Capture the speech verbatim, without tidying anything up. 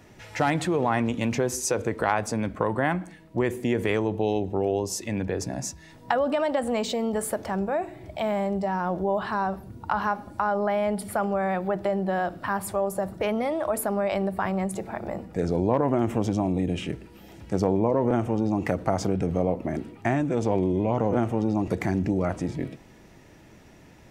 Trying to align the interests of the grads in the program with the available roles in the business. I will get my designation this September, and uh, we'll have, I'll, have, I'll land somewhere within the past roles I've been in or somewhere in the finance department. There's a lot of emphasis on leadership. There's a lot of emphasis on capacity development, and there's a lot of emphasis on the can-do attitude.